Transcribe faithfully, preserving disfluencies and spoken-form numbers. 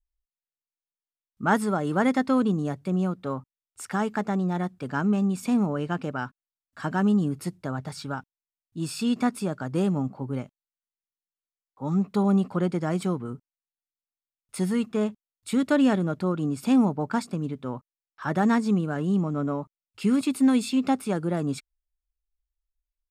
まずは言われた通りにやってみようと、使い方に倣って顔面に線を描けば、鏡に映った私は、石井達也かデーモン小暮。本当にこれで大丈夫？続いて、チュートリアルの通りに線をぼかしてみると、肌なじみはいいものの、休日の石井達也ぐらいにしか